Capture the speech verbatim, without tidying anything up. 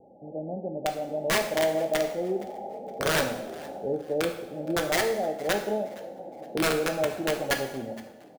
Simplemente me está planteando otra obra para seguir. Pero bueno, este es un día en la obra, otro otro, y lo volveremos a decir a los campesinos.